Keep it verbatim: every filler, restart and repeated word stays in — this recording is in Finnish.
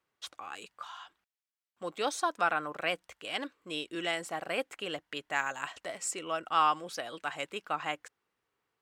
aikaa. Mutta jos sä oot varannut retken, niin yleensä retkille pitää lähteä silloin aamuselta heti kahdeksan.